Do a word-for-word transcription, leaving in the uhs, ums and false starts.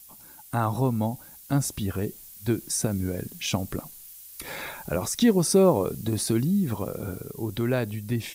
un roman inspiré de Samuel Champlain. Alors, ce qui ressort de ce livre, euh, au-delà du défi